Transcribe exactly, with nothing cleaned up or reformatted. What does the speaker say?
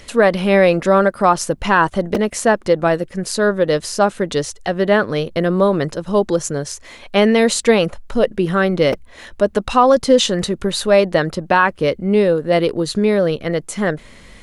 red herring drawn across the path had been accepted by the conservative suffragists evidently in a moment of hopelessness, and their strength put behind it. But the politicians who persuaded them to back it knew that it was merely an attempt